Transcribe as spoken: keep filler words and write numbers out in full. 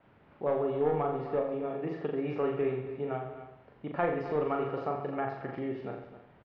well, where your money's going, you know, this could easily be, you know, you pay this sort of money for something mass-produced.